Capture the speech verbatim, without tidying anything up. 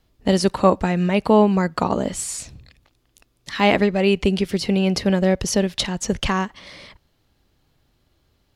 That is a quote by Michael Margolis. Hi, everybody. Thank you for tuning in to another episode of Chats with Kat.